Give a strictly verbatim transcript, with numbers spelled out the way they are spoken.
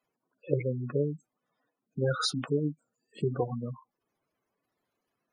Eilenburg, Meersburg et Borna.